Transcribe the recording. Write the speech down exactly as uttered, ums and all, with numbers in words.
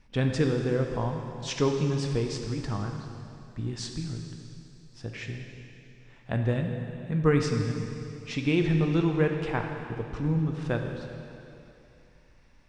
Gentilla thereupon, stroking his face three times, "Be a spirit," said she, and then, embracing him, she gave him a little red cap with a plume of feathers.